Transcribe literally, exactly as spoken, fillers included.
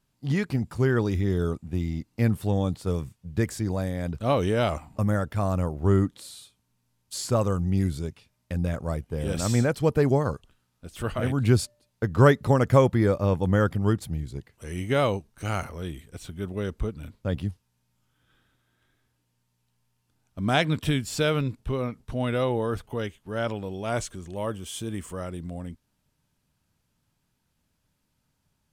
You can clearly hear the influence of Dixieland. Oh, yeah. Americana, roots, Southern music, and that right there. Yes. And I mean, that's what they were. That's right. They were just a great cornucopia of American roots music. There you go. Golly, that's a good way of putting it. Thank you. A magnitude seven point oh earthquake rattled Alaska's largest city Friday morning.